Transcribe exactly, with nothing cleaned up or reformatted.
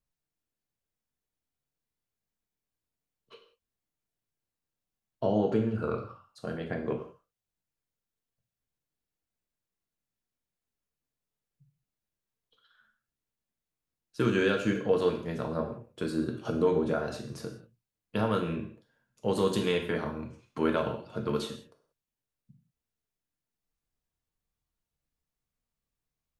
哦，冰河从来没看过。所以我觉得要去欧洲，你可以找那种就是很多国家的行程，因为他们欧洲境内飞航不会到很多钱。